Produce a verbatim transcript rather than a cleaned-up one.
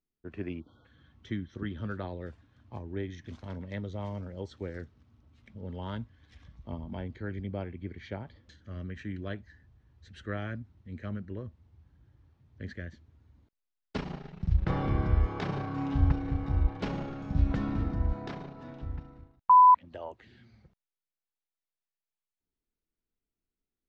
to the two, three hundred dollar uh, rigs you can find on Amazon or elsewhere online. Um, I encourage anybody to give it a shot. Uh, make sure you like, subscribe, and comment below. Thanks, guys. Dog.